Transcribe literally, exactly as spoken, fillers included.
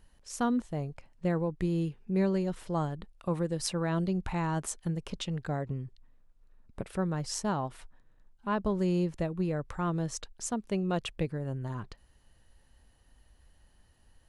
Some think there will be merely a flood over the surrounding paths and the kitchen garden. But for myself, I believe that we are promised something much bigger than that.